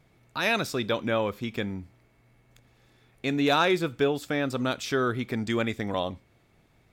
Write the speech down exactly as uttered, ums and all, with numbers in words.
I honestly don't know if he can... In the eyes of Bills fans, I'm not sure he can do anything wrong.